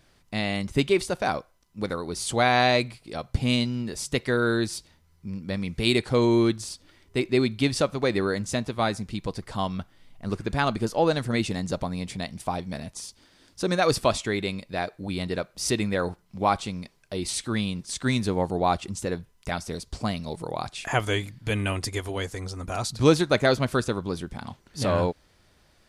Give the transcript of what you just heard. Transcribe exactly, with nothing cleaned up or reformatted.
And they gave stuff out, whether it was swag, a pin, stickers, I mean, beta codes. They they would give stuff away. They were incentivizing people to come and look at the panel because all that information ends up on the internet in five minutes. So, I mean, that was frustrating that we ended up sitting there watching a screen, screens of Overwatch instead of downstairs playing Overwatch. Have they been known to give away things in the past? Blizzard, like that was my first ever Blizzard panel. So